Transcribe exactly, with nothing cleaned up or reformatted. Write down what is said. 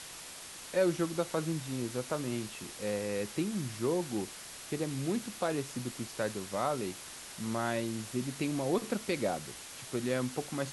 É o jogo da fazendinha, exatamente. É, tem um jogo que ele é muito parecido com o Stardew Valley, mas ele tem uma outra pegada. Tipo, ele é um pouco mais